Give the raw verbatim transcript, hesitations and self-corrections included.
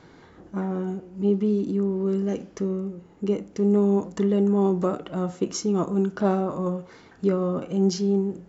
uh, maybe you would like to get to know to learn more about uh, fixing your own car or your engine